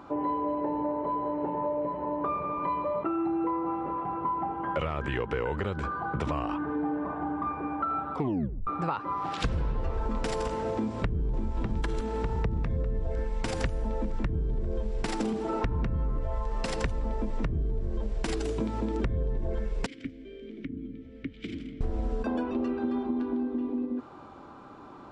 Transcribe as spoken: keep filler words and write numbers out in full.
Rádio Beograd dva. Klub dva.